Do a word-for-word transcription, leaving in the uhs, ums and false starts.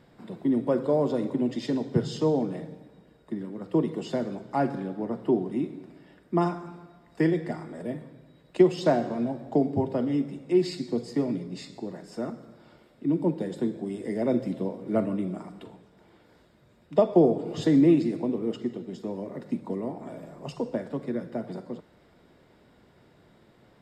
Quindi un qualcosa in cui non ci siano persone, quindi lavoratori che osservano altri lavoratori, ma telecamere che osservano comportamenti e situazioni di sicurezza in un contesto in cui è garantito l'anonimato. Dopo sei mesi, quando avevo scritto questo articolo, eh, ho scoperto che in realtà questa cosa